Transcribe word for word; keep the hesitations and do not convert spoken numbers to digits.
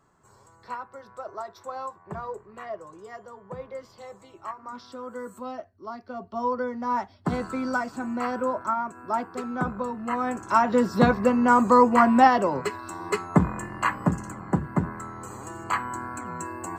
Coppers, but like twelve, no metal. Yeah, the weight is heavy on my shoulder, but like a boulder, not heavy like some metal. I'm like the number one, I deserve the number one medal.